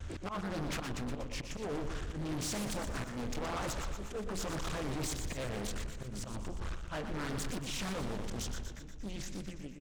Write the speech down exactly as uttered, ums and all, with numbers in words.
Rather than trying to watch it all, the new Centre Avenue Drive will focus on high-risk areas. For example, pipelines in shallow waters.